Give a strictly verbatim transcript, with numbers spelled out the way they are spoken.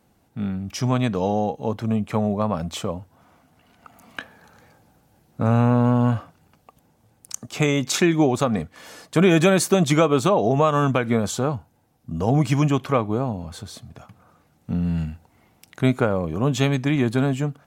음, 주머니에 넣어두는 경우가 많죠. 어, 케이 칠구오삼 님. 저는 예전에 쓰던 지갑에서 오만 원을 발견했어요. 너무 기분 좋더라고요. 왔었습니다. 음, 그러니까요. 이런 재미들이 예전에 좀